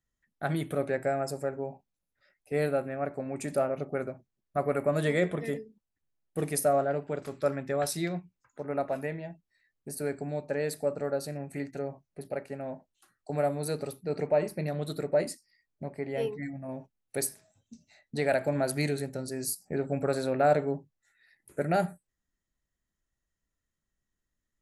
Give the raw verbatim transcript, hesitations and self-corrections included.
a mi propia cama. Eso fue algo que de verdad me marcó mucho y todavía lo recuerdo. Me acuerdo cuando llegué porque, Ok. porque estaba el aeropuerto totalmente vacío por lo de la pandemia. Estuve como tres, cuatro horas en un filtro, pues para que no, como éramos de otro, de otro país, veníamos de otro país, no querían que Sí. uno, pues, llegara con más virus. Entonces eso fue un proceso largo, pero nada,